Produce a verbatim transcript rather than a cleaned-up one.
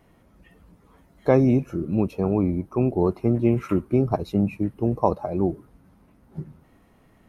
该遗址目前位于中国天津市滨海新区东炮台路。